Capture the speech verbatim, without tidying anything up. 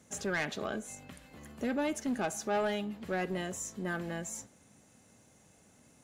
tarantulas. Their bites can cause swelling, redness, numbness,